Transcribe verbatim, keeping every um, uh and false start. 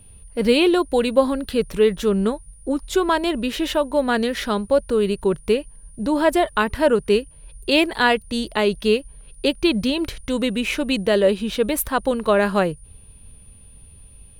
Rail ও পরিবহন ক্ষেত্রের জন্য উচ্চমানের বিশেষজ্ঞমানের সম্পদ তৈরি করতে দুহাজার আঠারোতে এনআরটিআইকে একটি ডিমড টু বি বিশ্ববিদ্যালয় হিসেবে স্থাপন করা হয়।